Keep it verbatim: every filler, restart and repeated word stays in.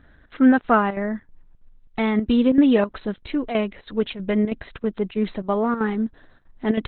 from the fire, and beat in the yolks of two eggs which have been mixed with the juice of a lime, and a